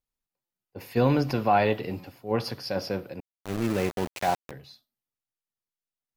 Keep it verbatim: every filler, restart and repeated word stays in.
The film is divided into four successive and clearly labelled chapters.